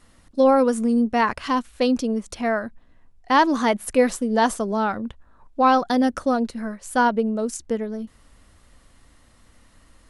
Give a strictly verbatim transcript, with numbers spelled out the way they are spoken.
Laura was leaning back, half fainting with terror, Adelheid scarcely less alarmed, while Enna clung to her, sobbing most bitterly.